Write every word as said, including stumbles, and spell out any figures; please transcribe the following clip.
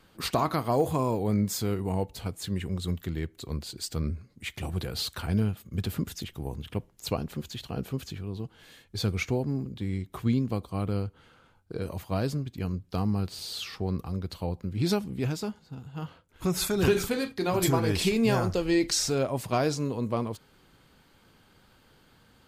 starker Raucher und äh, überhaupt hat ziemlich ungesund gelebt und ist dann, ich glaube, der ist keine Mitte fünfzig geworden. Ich glaube zweiundfünfzig, dreiundfünfzig oder so ist er gestorben. Die Queen war gerade äh, auf Reisen mit ihrem damals schon angetrauten, wie hieß er, wie heißt er? Ja. Prinz Philipp. Prinz Philipp, genau, natürlich. Die waren in Kenia ja. unterwegs äh, auf Reisen und waren auf